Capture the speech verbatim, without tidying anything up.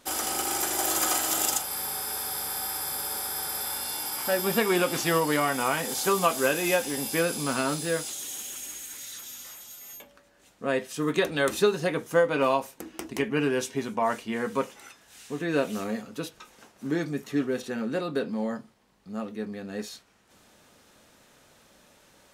Right, we think we look and see where we are now. It's still not ready yet. You can feel it in my hand here. Right, so we're getting there. We still have to take a fair bit off to get rid of this piece of bark here, but we'll do that now. I'll just move my tool wrist in a little bit more, and that'll give me a nice